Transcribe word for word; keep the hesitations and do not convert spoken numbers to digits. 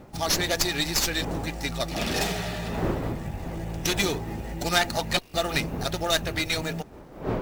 ফাঁস হয়ে গেছে রেজিস্ট্রারের কুকীর্তির কথা। যদিও কোনো এক অজ্ঞাত কারণে এত বড় একটা বেনিয়মের